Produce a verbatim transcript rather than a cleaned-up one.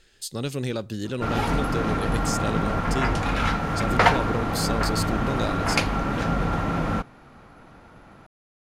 Snarare från hela bilen och den kunde inte lägga växla eller någonting. Så han fick bara bromsa och så stod den där liksom.